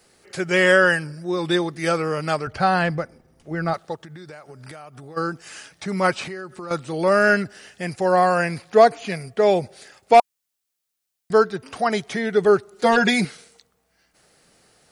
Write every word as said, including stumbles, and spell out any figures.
to there, and we'll deal with the other another time, but we're not supposed to do that with God's Word. Too much here for us to learn and for our instruction. So, verse twenty-two to verse thirty.